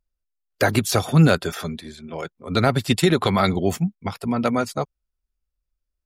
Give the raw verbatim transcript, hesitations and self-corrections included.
Da gibt's doch hunderte von diesen Leuten. Und dann habe ich die Telekom angerufen, machte man damals noch.